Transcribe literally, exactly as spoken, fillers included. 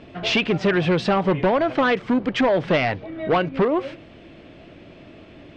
She considers herself a bona fide Food Patrol fan. Want proof?